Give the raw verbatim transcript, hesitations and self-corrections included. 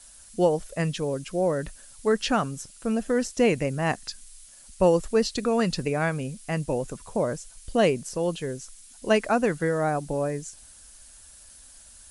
Wolfe and George Ward were chums from the first day they met. Both wished to go into the army, and both, of course, played soldiers, like other virile boys.